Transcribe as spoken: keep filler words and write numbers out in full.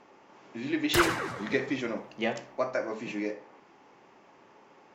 usually fishing you get fish or not? Yeah. What type of fish you get?